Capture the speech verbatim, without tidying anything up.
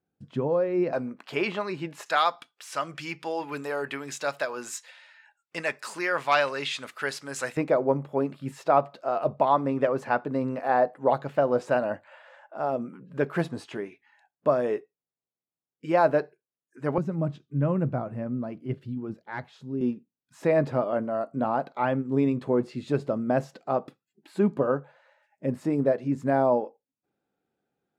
joy. Um, occasionally he'd stop some people when they were doing stuff that was in a clear violation of Christmas. I think at one point he stopped uh, a bombing that was happening at Rockefeller Center, um, the Christmas tree. But yeah, that there wasn't much known about him, like if he was actually Santa or not. I'm leaning towards he's just a messed up super, and seeing that he's now